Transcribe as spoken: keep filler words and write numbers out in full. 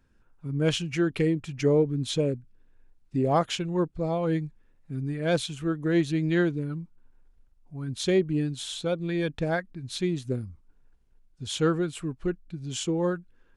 A messenger came to Job and said, "The oxen were plowing and the asses were grazing near them, when Sabeans suddenly attacked and seized them. The servants were put to the sword,